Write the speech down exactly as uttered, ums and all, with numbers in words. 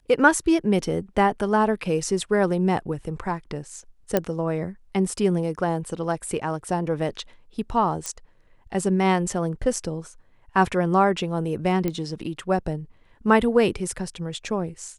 "It must be admitted that the latter case is rarely met with in practice," said the lawyer, and stealing a glance at Alexey Alexandrovitch, he paused, as a man selling pistols, after enlarging on the advantages of each weapon, might await his customer's choice.